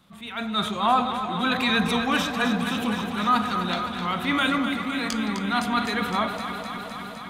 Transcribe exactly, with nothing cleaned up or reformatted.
في عندنا سؤال يقول لك اذا تزوجت هل بتترك القناه ام لا؟ طبعا في معلومه كثيره انه الناس ما تعرفها.